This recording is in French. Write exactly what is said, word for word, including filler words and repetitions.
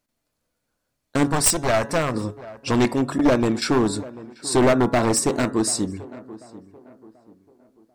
Impossible à atteindre, j'en ai conclu la même chose, cela me paraissait impossible.